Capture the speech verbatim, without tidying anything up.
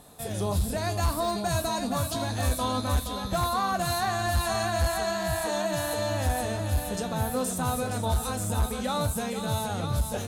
زهره دهم به من حکم امامت داره، جبل و صبر معظم یا زینب